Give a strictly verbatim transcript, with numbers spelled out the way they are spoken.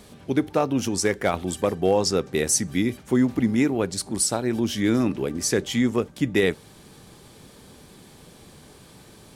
O deputado José Carlos Barbosa, P S B, foi o primeiro a discursar elogiando a iniciativa que deve